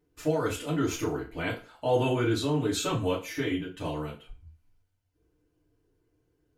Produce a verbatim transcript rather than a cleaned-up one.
Forest understory plant, although it is only somewhat shade tolerant.